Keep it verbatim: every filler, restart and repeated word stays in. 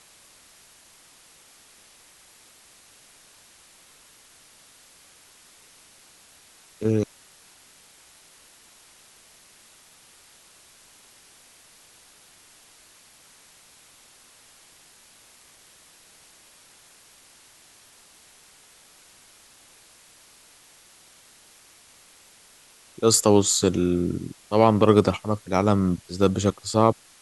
إمم. يا اسطى بص ال... طبعا درجة الحرارة في العالم بتزداد بشكل صعب،